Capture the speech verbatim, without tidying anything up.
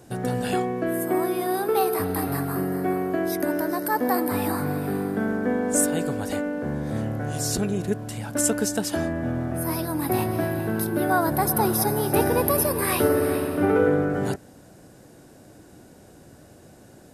だったんだよ。そういう運命だったんだもん。仕方なかったんだよ。最後まで一緒にいるって約束したじゃん。最後まで君は私と一緒にいてくれたじゃない。